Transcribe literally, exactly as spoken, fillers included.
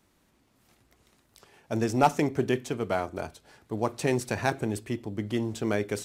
And there's nothing predictive about that. But what tends to happen is people begin to make a